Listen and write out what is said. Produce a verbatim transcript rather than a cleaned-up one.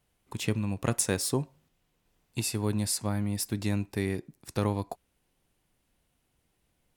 к учебному процессу. И сегодня с вами студенты второго курса